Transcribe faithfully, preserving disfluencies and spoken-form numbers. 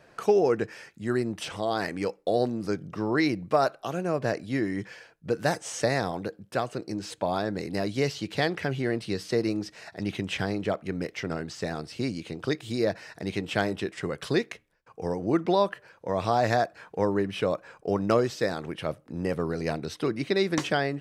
chord, you're in time, you're on the grid. But I don't know about you, but that sound doesn't inspire me. Now, yes, you can come here into your settings and you can change up your metronome sounds here. You can click here and you can change it through a click, or a woodblock, or a hi-hat, or a rib shot, or no sound, which I've never really understood. You can even change